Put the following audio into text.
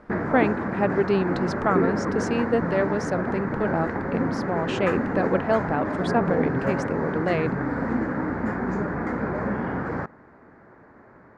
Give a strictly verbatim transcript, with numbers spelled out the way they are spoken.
Frank had redeemed his promise to see that there was something put up in small shape that would help out for supper in case they were delayed.